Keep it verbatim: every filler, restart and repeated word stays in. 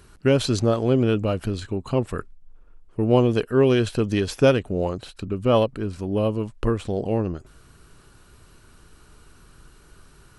Dress is not limited by physical comfort, for one of the earliest of the aesthetic wants to develop is the love of personal ornament.